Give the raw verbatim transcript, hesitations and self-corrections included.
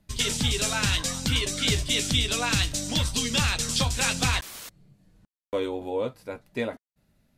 Kér, kér a lány, kér, kér, kér, kér a lány, mozdulj már, csak rád vágy. Jó volt, tehát tényleg